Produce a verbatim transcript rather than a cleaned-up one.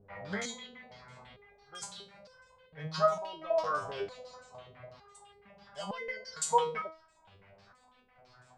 Me, incredible daughter of his. And when you spoke to the